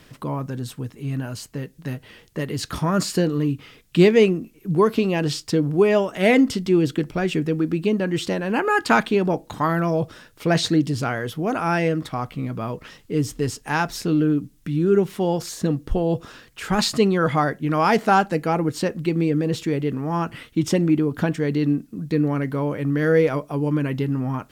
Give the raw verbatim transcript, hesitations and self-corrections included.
of God that is within us, that that that is constantly giving, working at us to will and to do his good pleasure, then we begin to understand. And I'm not talking about carnal, fleshly desires. What I am talking about is this absolute, beautiful, simple, trusting your heart. You know, I thought that God would set, give me a ministry I didn't want. He'd send me to a country I didn't didn't want to go and marry a, a woman I didn't want.